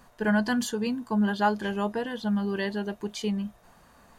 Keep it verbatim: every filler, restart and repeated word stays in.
però no tan sovint com les altres òperes de maduresa de Puccini.